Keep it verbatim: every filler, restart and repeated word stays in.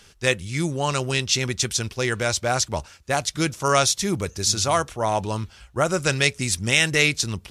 that you want to win championships and play your best basketball. That's good for us too, but this is our problem. Rather than make these mandates and the